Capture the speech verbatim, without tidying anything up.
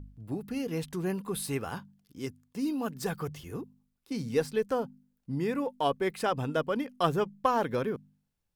Buffet रेस्टुरेन्टको सेवा यति मज्जाको थियो कि यसले त मेरो अपेक्षाभन्दा पनि अझ पार गऱ्यो।